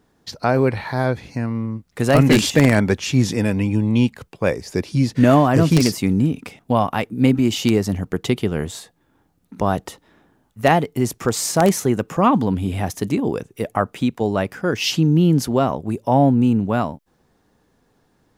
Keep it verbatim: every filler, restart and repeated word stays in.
I would have him I understand think, that she's in a unique place, that he's... No, I don't think it's unique. Well, I, maybe she is in her particulars, but that is precisely the problem he has to deal with. It, are people like her? She means well. We all mean well.